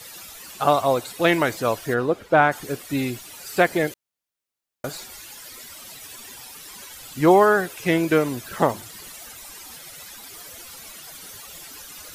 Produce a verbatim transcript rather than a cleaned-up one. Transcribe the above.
I'll, I'll explain myself here. Look back at the second. Your kingdom come.